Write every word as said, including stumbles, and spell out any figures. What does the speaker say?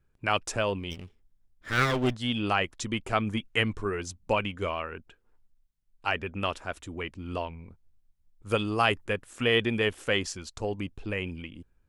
Now tell me, how would ye like to become the Emperor's bodyguard? I did not have to wait long. The light that flared in their faces told me plainly